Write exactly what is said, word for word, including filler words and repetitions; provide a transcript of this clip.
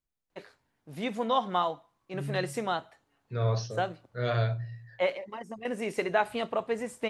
vivo normal. E no final ele se mata. Nossa. Sabe? Uhum. É, é mais ou menos isso. Ele dá fim à própria existência.